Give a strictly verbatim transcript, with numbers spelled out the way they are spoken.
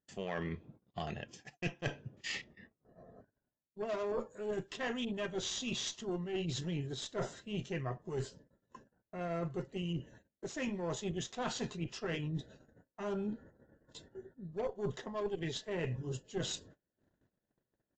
form on it. Well, uh, Terry never ceased to amaze me, the stuff he came up with. Uh, but the, the thing was, he was classically trained, and what would come out of his head was just